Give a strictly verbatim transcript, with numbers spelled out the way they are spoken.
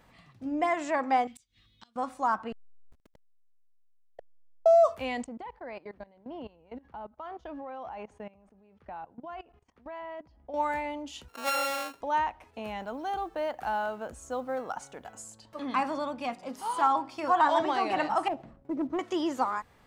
measurement of a floppy. And to decorate, you're going to need a bunch of royal icings. We've got white, red, orange, gray, black, and a little bit of silver luster dust. I have a little gift. It's so cute. Hold on, oh let me go goodness. get them. Okay, we can put these on.